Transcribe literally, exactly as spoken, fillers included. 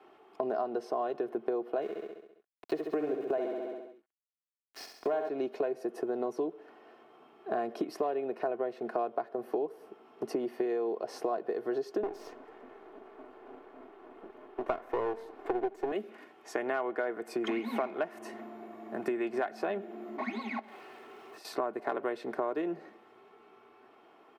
on the underside of the bill plate. Just bring the plate gradually closer to the nozzle and keep sliding the calibration card back and forth until you feel a slight bit of resistance. That feels pretty good to me. So now we'll go over to the front left and do the exact same. Slide the calibration card in